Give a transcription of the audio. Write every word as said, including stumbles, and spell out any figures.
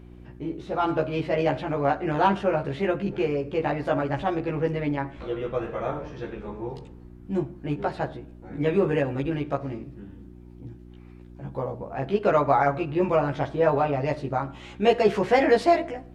Se van toki serían sanoko no dan solo otro seroki que que ta bizama ita samme que no rende beña. Ya vio pa de parar, si se que congo. No, nei pasatzi. Ya vio bereo, me yo nei pakune. Aquí, però, aquí, qui on vola dans sastia, guai, adesso si va. Me che il faut faire le cercle.